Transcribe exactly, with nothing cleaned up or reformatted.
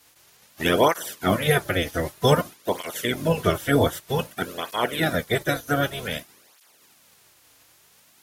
Llavors hauria pres el corb com el símbol del seu escut en memòria d'aquest esdeveniment.